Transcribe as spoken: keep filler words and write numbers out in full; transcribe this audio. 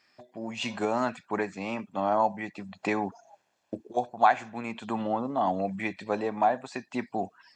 corpo gigante, por exemplo, não é um objetivo de ter o, o corpo mais bonito do mundo, não. O objetivo ali é mais você, tipo,